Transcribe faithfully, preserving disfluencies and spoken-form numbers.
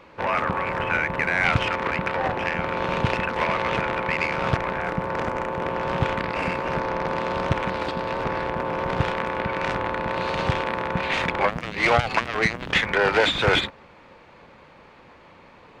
A lot of room to get out. Somebody called him. He said, well, I wasn't at the meeting. I don't know what happened. Mm. Well, do you want my reaction to this? Uh,